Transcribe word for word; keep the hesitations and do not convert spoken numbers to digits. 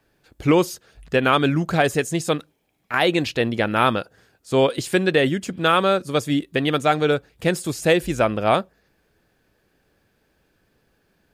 Plus, der Name Luca ist jetzt nicht so ein eigenständiger Name. So, ich finde, der YouTube-Name, sowas wie, wenn jemand sagen würde, kennst du Selfie Sandra?